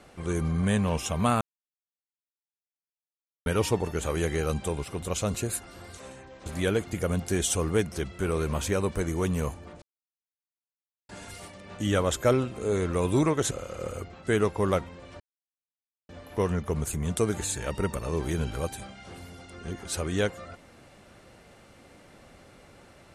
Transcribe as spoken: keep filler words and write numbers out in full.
de menos a más, temeroso porque sabía que eran todos contra Sánchez, dialécticamente solvente, pero demasiado pedigüeño. Y Abascal, eh, lo duro que sea, pero con la con el convencimiento de que se ha preparado bien el debate. Eh, sabía